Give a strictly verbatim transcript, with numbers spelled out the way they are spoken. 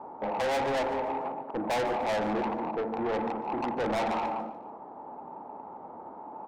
Der Feuerwehr von beiden Teilen mit, dass wir zu dieser Nacht